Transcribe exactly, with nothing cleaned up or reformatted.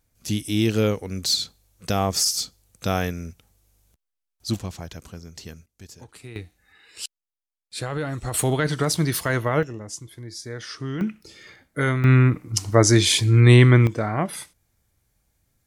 die Ehre und darfst deinen Superfighter präsentieren, bitte. Okay. Ich habe ein paar vorbereitet. Du hast mir die freie Wahl gelassen, finde ich sehr schön. Ähm, was ich nehmen darf.